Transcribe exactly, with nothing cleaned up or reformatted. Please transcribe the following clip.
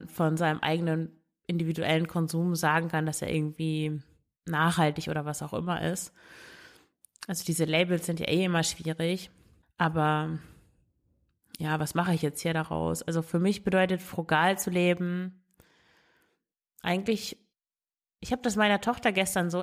von seinem eigenen individuellen Konsum sagen kann, dass er irgendwie nachhaltig oder was auch immer ist. Also diese Labels sind ja eh immer schwierig, aber ja, was mache ich jetzt hier daraus? Also für mich bedeutet frugal zu leben eigentlich, ich habe das meiner Tochter gestern so